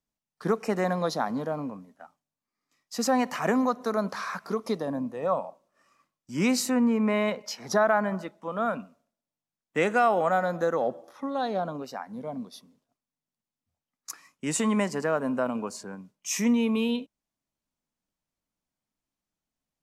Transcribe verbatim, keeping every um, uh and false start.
그렇게 되는 것이 아니라는 겁니다. 세상의 다른 것들은 다 그렇게 되는데요. 예수님의 제자라는 직분은 내가 원하는 대로 어플라이 하는 것이 아니라는 것입니다. 예수님의 제자가 된다는 것은 주님이